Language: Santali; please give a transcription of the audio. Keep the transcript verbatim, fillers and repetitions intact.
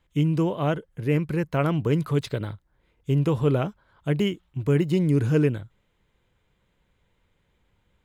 ᱤᱧ ᱫᱚ ᱟᱨ ᱨᱮᱢᱯ ᱨᱮ ᱛᱟᱲᱟᱢ ᱵᱟᱹᱧ ᱠᱷᱚᱡ ᱠᱟᱱᱟ ᱾ ᱤᱧ ᱫᱚ ᱦᱚᱞᱟ ᱟᱹᱰᱤ ᱵᱟᱹᱲᱤᱡᱤᱧ ᱧᱩᱨᱦᱟᱹ ᱞᱮᱱᱟ ᱾